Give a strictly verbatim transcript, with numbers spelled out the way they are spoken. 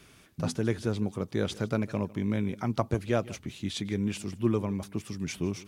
Τα στελέχη της Δημοκρατίας θα ήταν ικανοποιημένοι αν τα παιδιά τους, π.χ. οι συγγενείς τους, δούλευαν με αυτούς τους μισθούς.